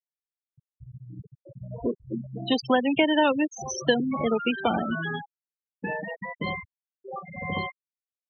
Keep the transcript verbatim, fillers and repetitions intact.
Just let him get it out of his system. It'll be fine.